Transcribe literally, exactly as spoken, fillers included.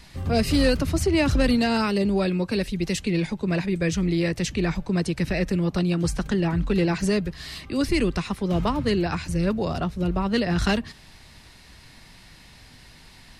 في تفاصيل أخبارنا، أعلن المكلف بتشكيل الحكومة الحبيب جملي تشكيل حكومة كفاءات وطنية مستقلة عن كل الأحزاب، يثير تحفظ بعض الأحزاب ورفض البعض الآخر